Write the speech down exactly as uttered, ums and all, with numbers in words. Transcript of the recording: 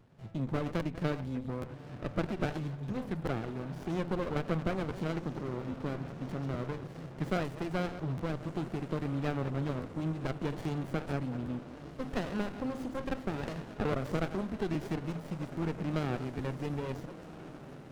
in qualità di caregiver, partita il due febbraio, segnatelo, la campagna vaccinale contro il covid diciannove, che sarà estesa un po' a tutto il territorio emiliano-romagnolo, quindi da Piacenza a Rimini. Ok, ma come si potrà fare? Allora, sarà compito dei servizi di cure primarie delle aziende